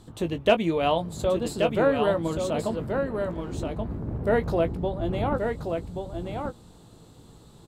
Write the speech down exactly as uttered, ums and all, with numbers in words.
to the W L. So this is a very rare motorcycle. So this is a very rare motorcycle. Very collectible, and they are very collectible, and they are.